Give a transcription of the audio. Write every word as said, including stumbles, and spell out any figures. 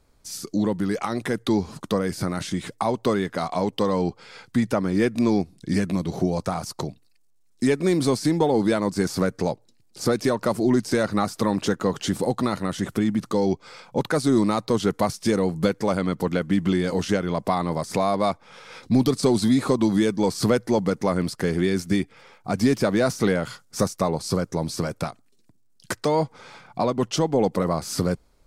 urobili anketu, v ktorej sa našich autoriek a autorov pýtame jednu jednoduchú otázku. Jedným zo symbolov Vianoc je svetlo. Svetielka v uliciach, na stromčekoch či v oknách našich príbytkov odkazujú na to, že pastierov v Betleheme podľa Biblie ožiarila Pánova sláva, mudrcov z východu viedlo svetlo betlehemskej hviezdy a dieťa v jasliach sa stalo svetlom sveta. Kto alebo čo bolo pre vás svet?